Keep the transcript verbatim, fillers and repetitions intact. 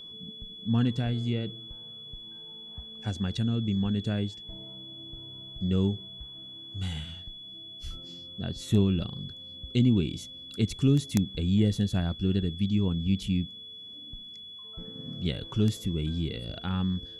monetized yet? Has my channel been monetized? No. Man, that's so long. Anyways, it's close to a year since I uploaded a video on YouTube. Yeah, close to a year. Um,